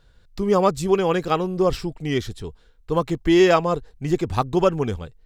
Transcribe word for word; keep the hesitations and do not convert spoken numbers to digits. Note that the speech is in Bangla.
তুমি আমার জীবনে অনেক আনন্দ আর সুখ নিয়ে এসেছো। তোমাকে পেয়ে আমার নিজেকে ভাগ্যবান মনে হয়।